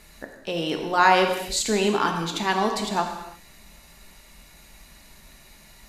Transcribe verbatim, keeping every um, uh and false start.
a live stream on his channel to talk